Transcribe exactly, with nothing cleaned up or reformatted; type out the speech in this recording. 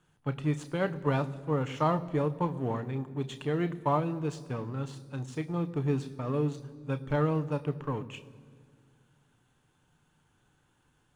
But he spared breath for a sharp yelp of warning which carried far in the stillness and signaled to his fellows the peril that approached.